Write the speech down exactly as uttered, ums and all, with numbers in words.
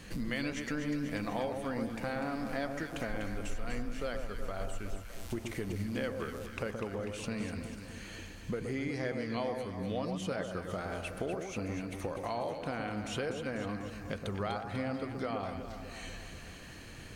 ministering and offering time after time the same sacrifices which can never take away sin. But he, having offered one sacrifice for sins for all time, sat down at the right hand of God,